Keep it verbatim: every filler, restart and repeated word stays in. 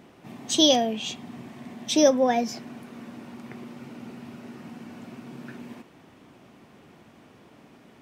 Cheers. Cheer boys.